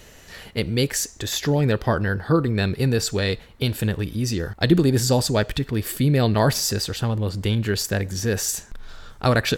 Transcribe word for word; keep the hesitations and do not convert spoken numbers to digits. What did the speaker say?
It makes destroying their partner and hurting them in this way infinitely easier. I do believe this is also why particularly female narcissists are some of the most dangerous that exist. I would actually